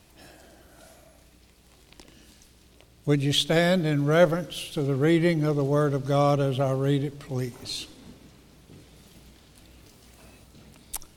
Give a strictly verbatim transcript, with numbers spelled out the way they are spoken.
Would you stand in reverence to the reading of the Word of God as I read it, please?